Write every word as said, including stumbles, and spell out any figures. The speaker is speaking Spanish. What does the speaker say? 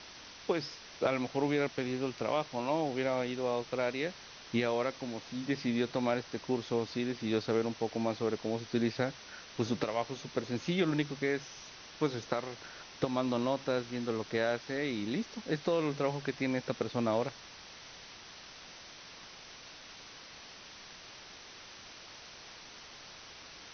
pues a lo mejor hubiera pedido el trabajo, ¿no? Hubiera ido a otra área y ahora como sí decidió tomar este curso, sí decidió saber un poco más sobre cómo se utiliza, pues su trabajo es súper sencillo, lo único que es pues estar tomando notas, viendo lo que hace y listo, es todo el trabajo que tiene esta persona ahora.